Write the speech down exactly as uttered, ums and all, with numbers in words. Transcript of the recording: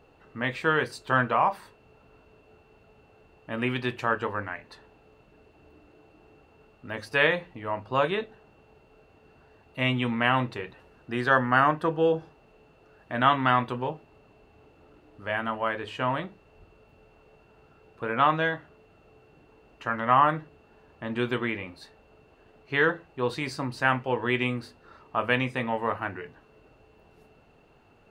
Make sure it's turned off and leave it to charge overnight. Next day, you unplug it and you mount it. These are mountable and unmountable. Vanna White is showing. Put it on there, turn it on, and do the readings. Here, you'll see some sample readings of anything over one hundred.